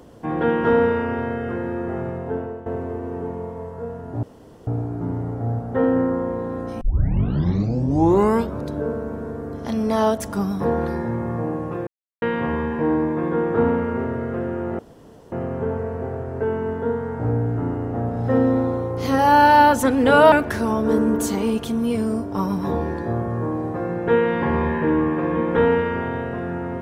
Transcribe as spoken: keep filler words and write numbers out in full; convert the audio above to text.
World, and now it's gone. Has another come and taken you on?